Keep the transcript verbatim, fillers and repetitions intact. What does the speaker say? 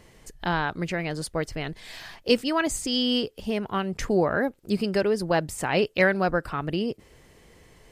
uh, maturing as a sports fan. If you want to see him on tour, you can go to his website, Aaron Weber Comedy.